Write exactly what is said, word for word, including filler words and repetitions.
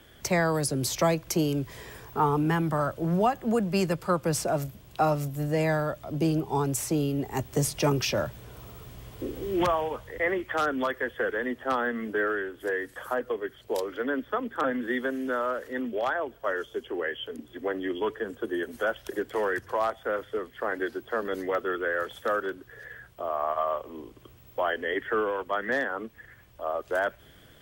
terrorism strike team uh, member. What would be the purpose of, of their being on scene at this juncture? Well, anytime, like I said, anytime there is a type of explosion, and sometimes even uh, in wildfire situations, when you look into the investigatory process of trying to determine whether they are started uh, by nature or by man, uh, that's